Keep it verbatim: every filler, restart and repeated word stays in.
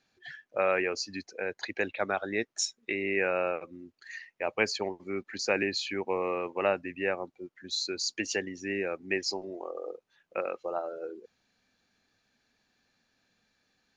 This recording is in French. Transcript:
Euh, il y a aussi du euh, tripel Camarliette et, euh, et après si on veut plus aller sur euh, voilà des bières un peu plus spécialisées euh, maison, euh, euh, voilà.